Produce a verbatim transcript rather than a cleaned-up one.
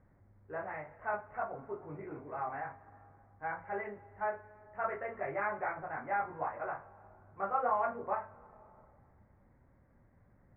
แล้วไงถ้าถ้าผมฝึกคุณที่อื่นคุณเอาไหมฮะถ้าเล่นถ้าถ้าไปเต้นไก่ย่างกลางสนามหญ้าคุณไหวก็ล่ะมันก็ร้อนถูกปะ